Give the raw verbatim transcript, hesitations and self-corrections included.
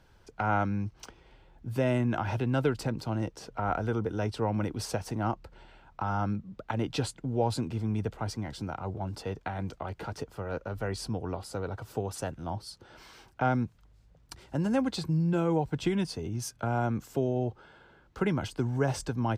Um, then I had another attempt on it uh, a little bit later on when it was setting up, um, and it just wasn't giving me the pricing action that I wanted, and I cut it for a, a very small loss, so like a four cent loss. Um, and then there were just no opportunities um, for pretty much the rest of my